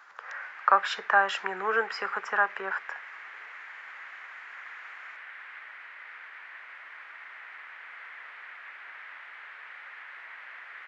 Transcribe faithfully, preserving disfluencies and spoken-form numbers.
Как считаешь, мне нужен психотерапевт?